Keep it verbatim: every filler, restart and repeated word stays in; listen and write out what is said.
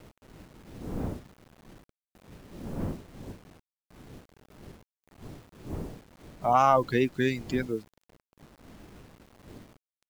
Ah, ok, ok, entiendo.